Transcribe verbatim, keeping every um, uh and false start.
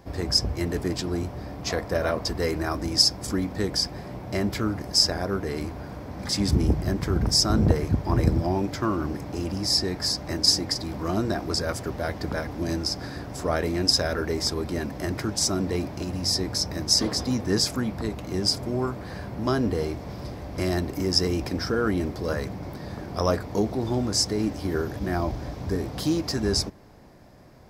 picks individually. Check that out today. Now these free picks entered Saturday, excuse me, entered Sunday on a long-term eighty-six and sixty run. That was after back-to-back wins Friday and Saturday. So again, entered Sunday eighty-six and sixty. This free pick is for Monday and is a contrarian play. I like Oklahoma State here. Now, the key to this